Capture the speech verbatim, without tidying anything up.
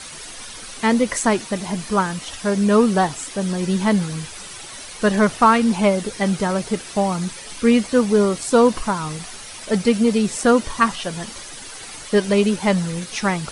And excitement had blanched her no less than Lady Henry. But her fine head and delicate form breathed a will so proud, a dignity so passionate, that Lady Henry shrank